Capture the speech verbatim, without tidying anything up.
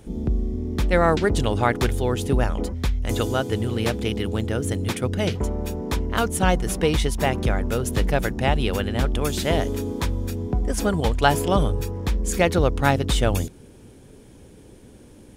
There are original hardwood floors throughout, and you'll love the newly updated windows and neutral paint. Outside, the spacious backyard boasts a covered patio and an outdoor shed. This one won't last long. Schedule a private showing.